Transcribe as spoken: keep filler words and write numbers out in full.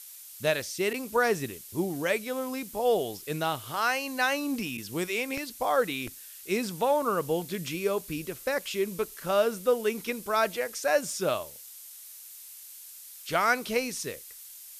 that a sitting president who regularly polls in the high nineties within his party is vulnerable to G O P defection because the Lincoln Project says so. John Kasich,